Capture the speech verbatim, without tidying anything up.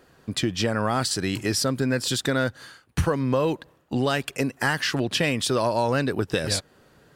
to generosity is something that's just going to promote like an actual change. So I'll, I'll end it with this. Yeah.